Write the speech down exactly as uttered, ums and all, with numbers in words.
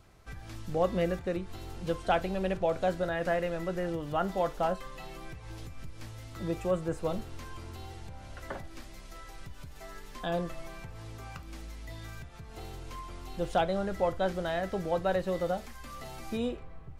बहुत मेहनत करी। जब स्टार्टिंग में मैंने पॉडकास्ट बनाया था, I remember there was one podcast which was this one, and जब स्टार्टिंग में मैंने पॉडकास्ट बनाया तो बहुत बार ऐसे होता था कि